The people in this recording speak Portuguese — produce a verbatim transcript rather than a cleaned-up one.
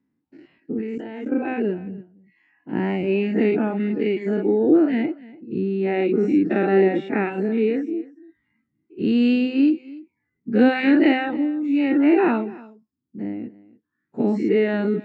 Pois é, propaganda. Aí, daí, é uma empresa boa, né? E aí, consegui trabalhar de casa mesmo. E ganha, né, um dinheiro legal, né? Considerando